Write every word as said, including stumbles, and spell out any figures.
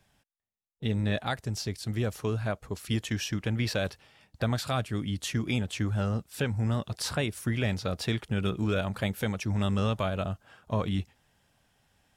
En øh, aktindsigt, som vi har fået her på fireogtyve syv, den viser, at Danmarks Radio i tyve enogtyve havde fem hundrede og tre freelancere tilknyttet ud af omkring to tusind fem hundrede medarbejdere, og i